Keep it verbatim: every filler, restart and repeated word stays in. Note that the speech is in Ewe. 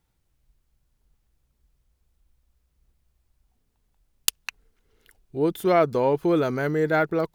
Wotua dɔwɔƒewo le memaɖa kple